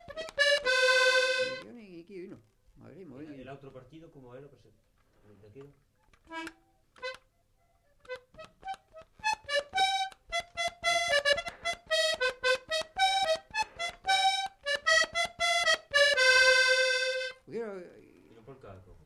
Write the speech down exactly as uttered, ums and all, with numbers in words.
Aquí vino. Madre mía. El otro partido, ¿cómo era? Pues, ¿de qué? Quiero...